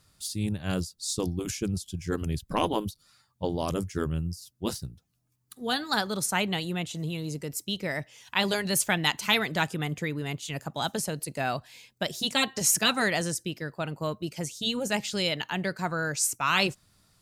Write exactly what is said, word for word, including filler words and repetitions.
seen as solutions to Germany's problems, a lot of Germans listened. One little side note, you mentioned, you know, he's a good speaker. I learned this from that Tyrant documentary we mentioned a couple episodes ago, but he got discovered as a speaker, quote unquote, because he was actually an undercover spy